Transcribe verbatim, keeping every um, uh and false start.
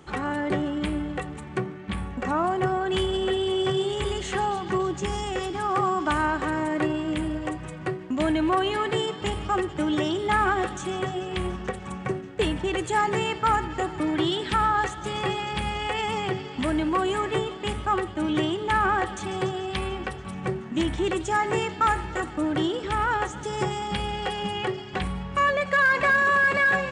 ময়ূরী পেখম তুলে নাচে, দিঘির জলে পদ্ম কুড়ি হাসছে। বন ময়ূরী পেখম তুলে নাচে, দিঘির জলে পদ্ম কুড়ি হাসছে।